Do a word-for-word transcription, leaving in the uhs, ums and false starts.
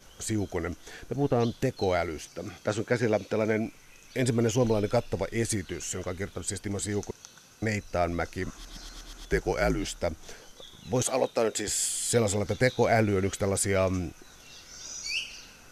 Siukonen. Me puhutaan tekoälystä. Tässä on käsillä tällainen ensimmäinen suomalainen kattava esitys, jonka on kirjoittanut siis Timo Siukonen Meittaanmäki tekoälystä. Voisi aloittaa nyt siis sellaisella, että tekoäly on yksi tällaisia